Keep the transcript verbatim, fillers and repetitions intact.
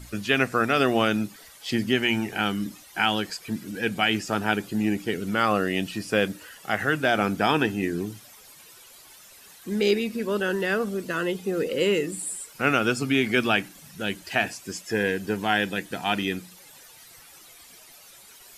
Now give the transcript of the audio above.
With Jennifer, another one, she's giving um, Alex com- advice on how to communicate with Mallory, and she said, I heard that on Donahue. Maybe people don't know who Donahue is. I don't know. This will be a good, like, like test, is to divide, like, the audience.